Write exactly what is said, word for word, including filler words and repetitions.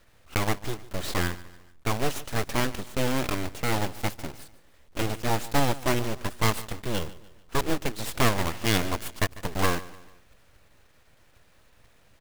For what people say, the wish to return to human and material existence, and if you are still the friend you profess to be, help me to discover the hand which struck the blow.